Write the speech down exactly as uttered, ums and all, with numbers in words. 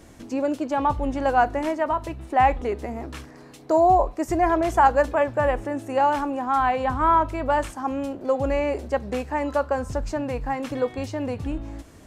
जीवन की जमा पूंजी लगाते हैं। जब आप एक फ्लैट लेते हैं तो किसी ने हमें सागर पर्ल का रेफरेंस दिया और हम यहाँ आए। यहाँ आके बस हम लोगों ने जब देखा, इनका कंस्ट्रक्शन देखा, इनकी लोकेशन देखी,